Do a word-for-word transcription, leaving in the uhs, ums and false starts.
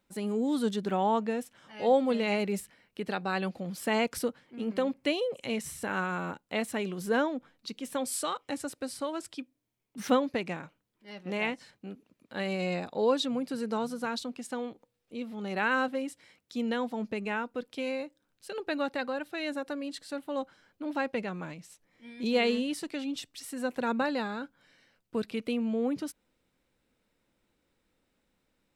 fazem uso de drogas, é, ou mulheres é. que trabalham com sexo. Uhum. Então, tem essa, essa ilusão de que são só essas pessoas que vão pegar. É verdade. Né? É, hoje, muitos idosos acham que são invulneráveis, que não vão pegar, porque se não pegou até agora, foi exatamente o que o senhor falou, não vai pegar mais. Uhum. E é isso que a gente precisa trabalhar, porque tem muitos